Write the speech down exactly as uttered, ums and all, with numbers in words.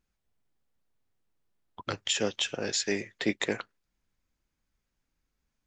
अच्छा अच्छा, ऐसे ही, ठीक है।